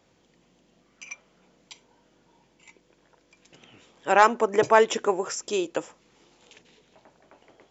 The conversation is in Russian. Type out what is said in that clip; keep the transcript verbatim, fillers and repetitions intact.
рампа для пальчиковых скейтов